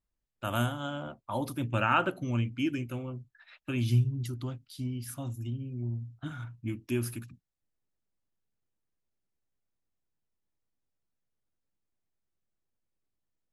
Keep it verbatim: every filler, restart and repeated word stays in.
Tava alta temporada com a Olimpíada, então eu falei, gente, eu tô aqui sozinho. Ah, meu Deus, que.